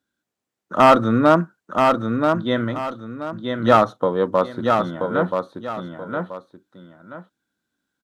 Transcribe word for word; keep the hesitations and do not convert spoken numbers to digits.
Ardından ardından yemek, ardından yemek, yağ aspalıya bahsettiğin yerler, bahsettiğin yerler, bahsettiğin yerler.